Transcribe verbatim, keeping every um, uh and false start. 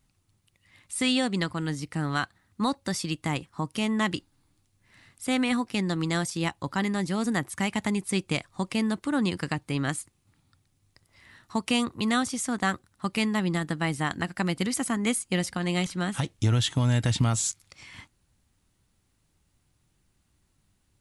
水曜日のこの時間はもっと知りたい保険ナビ。生命保険の見直しやお金の上手な使い方について保険のプロに伺っています。保険見直し相談保険ナビのアドバイザー中亀照久さんです。よろしくお願いします。はい、よろしくお願いいたします。